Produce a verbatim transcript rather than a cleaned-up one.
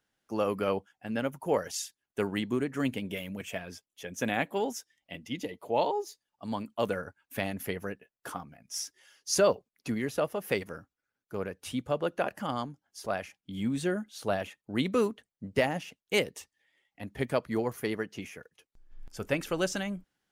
logo. And then, of course, the rebooted drinking game, which has Jensen Ackles and D J Qualls, among other fan favorite comments. So do yourself a favor. Go to tpublic.com slash user slash reboot dash it and pick up your favorite t-shirt. So thanks for listening.